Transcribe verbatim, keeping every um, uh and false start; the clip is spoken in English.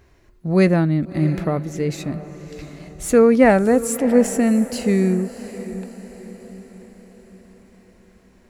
with an im- improvisation. So yeah, let's listen to